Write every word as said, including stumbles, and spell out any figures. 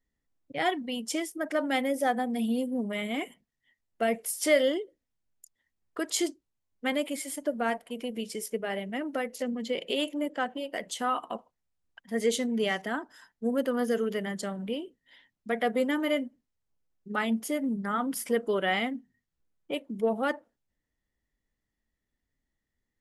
यार बीचेस मतलब मैंने ज्यादा नहीं घूमे हैं, बट स्टिल कुछ, मैंने किसी से तो बात की थी बीचेस के बारे में, बट जब मुझे एक ने काफी एक अच्छा सजेशन दिया था, वो मैं तुम्हें जरूर देना चाहूंगी। बट अभी ना मेरे माइंड से नाम स्लिप हो रहा है। एक बहुत